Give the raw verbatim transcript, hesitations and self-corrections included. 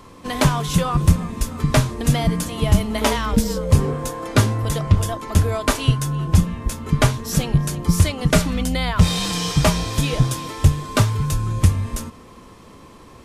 In the house, y'all. The Medidia in the house. Put up, put up my girl D. Sing it, sing it to me now.